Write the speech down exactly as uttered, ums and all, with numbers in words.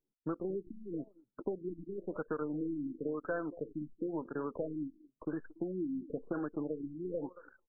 Мы привыкаем к тому бюджету, который мы имеем, привыкаем к системе, привыкаем к риску, ко всем этим размерам,